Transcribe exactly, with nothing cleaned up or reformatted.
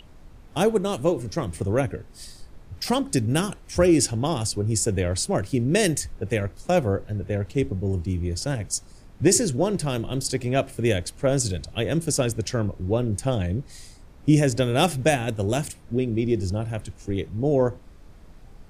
I would not vote for Trump, for the record. Trump did not praise Hamas when he said they are smart. He meant that they are clever and that they are capable of devious acts. This is one time I'm sticking up for the ex-president. I emphasize the term one time. He has done enough bad. The left-wing media does not have to create more.